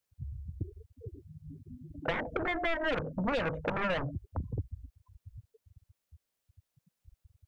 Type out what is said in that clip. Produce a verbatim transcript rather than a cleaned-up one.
Как тебя зовут, девочка моя?